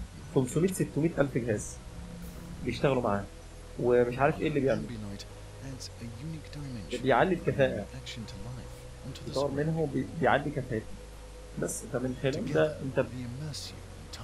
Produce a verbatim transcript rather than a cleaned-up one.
خمسمية ستمية الف جهاز بيشتغلوا معاه، ومش عارف ايه اللي بيعمل، بيعلي الكفاءة، بيطور منها وبيعلي كفاءته. بس فمن خلال ده انت